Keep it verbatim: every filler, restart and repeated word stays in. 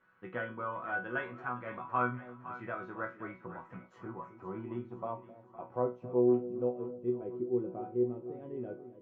The game, well, uh, the Leighton Town game at home, obviously that was a referee from, I think, two or three leagues above. Approachable, not didn't make it all about him. I think, and you know,